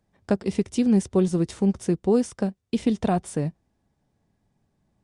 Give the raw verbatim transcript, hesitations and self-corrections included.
Как эффективно использовать функции поиска и фильтрации.